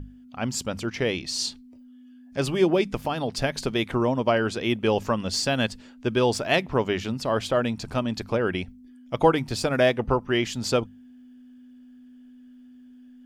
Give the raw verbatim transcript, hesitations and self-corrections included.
I'm Spencer Chase. As we await the final text of a coronavirus aid bill from the Senate, the bill's ag provisions are starting to come into clarity. According to Senate Ag Appropriations Sub